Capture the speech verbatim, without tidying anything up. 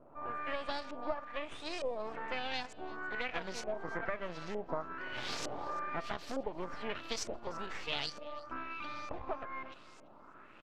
C'est pas dans ce bout, quoi. On s'en fout de bien sûr, qu'est-ce qu'on dit, chérie.